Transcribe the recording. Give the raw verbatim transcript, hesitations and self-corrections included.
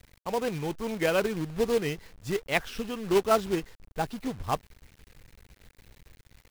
আমাদের নতুন গ্যালারির উদ্বোধনে যে একশো জন লোক আসবে তা কি কেউ ভাব...